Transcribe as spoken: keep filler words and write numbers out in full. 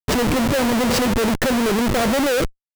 সেক্ষেত্রে আমাদের সেই পরীক্ষাগুলো, কিন্তু তারপরে